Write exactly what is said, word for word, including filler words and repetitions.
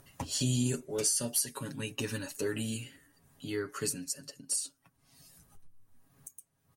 He was subsequently given a thirty-year prison sentence.